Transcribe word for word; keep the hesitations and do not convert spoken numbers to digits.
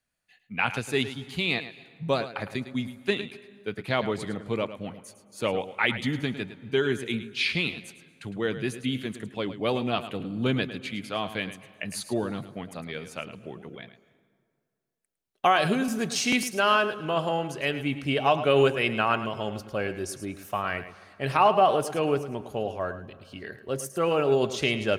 Not to say he can't, but I think we think that the Cowboys are going to put up points. So I do think that there is a chance to where this defense can play well enough to limit the Chiefs' offense and score enough points on the other side of the board to win. All right, who's the Chiefs' non-Mahomes M V P? I'll go with a non-Mahomes player this week, fine. And how about let's go with Mecole Hardman here. Let's throw in a little change up